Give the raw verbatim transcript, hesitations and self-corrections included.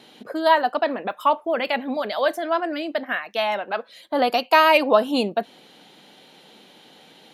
เพื่อนแล้วก็เป็นเหมือนแบบครอบครัวด้วยกันทั้งหมดเนี่ยโอ๊ยฉันว่ามันไม่มีปัญหาแกแบบแบบอะไรใกล้ๆหัวหิน